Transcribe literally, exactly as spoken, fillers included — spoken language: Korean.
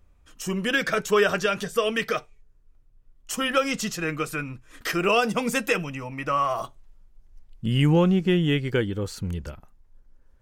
준비를 갖추어야 하지 않겠사옵니까? 출병이 지체된 것은 그러한 형세 때문이옵니다. 이원익의 얘기가 이렇습니다.